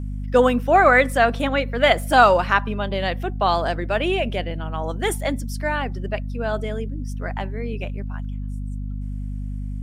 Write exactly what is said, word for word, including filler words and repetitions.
going forward. So can't wait for this. So happy Monday Night Football, everybody. Get in on all of this and subscribe to the BetQL Daily Boost wherever you get your podcasts.